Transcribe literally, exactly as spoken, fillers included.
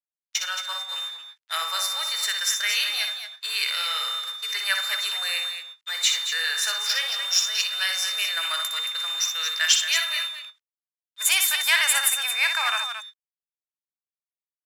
еще раз балкон э, возводится, это строение, и э, какие-то необходимые, значит, э, сооружения нужны на земельном отводе, потому что этаж первый. В день судья Ляззат Сагимбекова